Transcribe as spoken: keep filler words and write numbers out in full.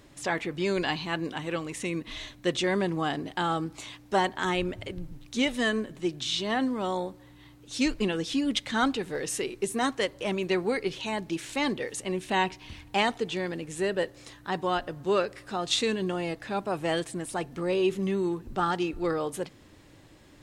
Star Tribune. I hadn't. I had only seen the German one, um, but I'm given the general, hu- you know, the huge controversy. It's not that. I mean, there were. It had defenders, and in fact, at the German exhibit, I bought a book called Schöne neue Körperwelten. It's like Brave New Body Worlds that